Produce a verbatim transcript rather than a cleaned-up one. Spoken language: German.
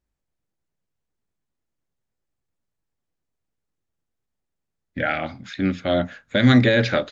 Ja, auf jeden Fall. Wenn man Geld hat.